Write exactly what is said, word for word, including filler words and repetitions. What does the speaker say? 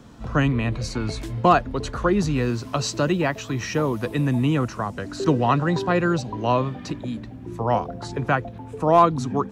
praying mantises. But what's crazy is a study actually showed that in the neotropics, the wandering spiders love to eat frogs. In fact, frogs were